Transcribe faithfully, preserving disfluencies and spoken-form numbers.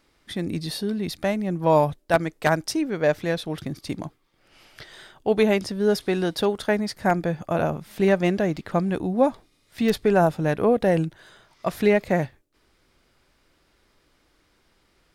i det sydlige Spanien, hvor der med garanti vil være flere solskinstimer. O B har indtil videre spillet to træningskampe, og der er flere venter i de kommende uger. Fire spillere har forladt Ådalen, og flere kan